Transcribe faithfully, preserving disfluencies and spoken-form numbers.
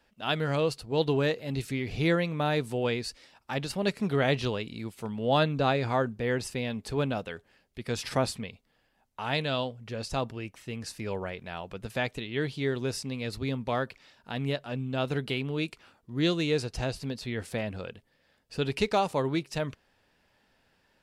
I'm your host, Will DeWitt, and if you're hearing my voice, I just want to congratulate you from one diehard Bears fan to another, because trust me, I know just how bleak things feel right now, but the fact that you're here listening as we embark on yet another game week really is a testament to your fanhood. So to kick off our Week ten